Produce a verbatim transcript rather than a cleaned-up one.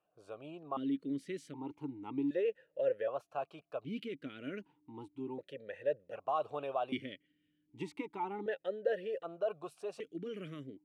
जमीन मालिकों से समर्थन न मिलने और व्यवस्था की कमी के कारण मजदूरों की मेहनत बर्बाद होने वाली है, जिसके कारण मैं अंदर ही अंदर गुस्से से उबल रहा हूँ।